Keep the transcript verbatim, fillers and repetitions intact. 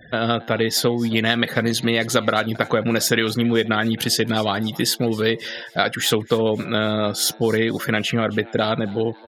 Tady jsou jiné mechanismy, jak zabránit takovému neserióznímu jednání při sjednávání ty smlouvy, ať už jsou to spory u finančního arbitra nebo